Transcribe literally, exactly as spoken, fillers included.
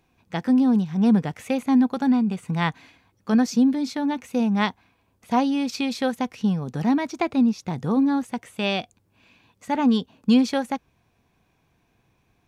学業に励む学生さんのことなんですが、この新聞小学生が最優秀小作品をドラマ仕立てにした動画を作成。さらに入賞作